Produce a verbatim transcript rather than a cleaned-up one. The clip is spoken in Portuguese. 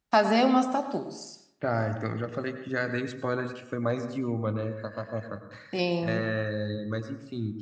Fazer umas tatus. Tá, então já falei que já dei spoiler de que foi mais de uma, né? Sim. É, mas enfim.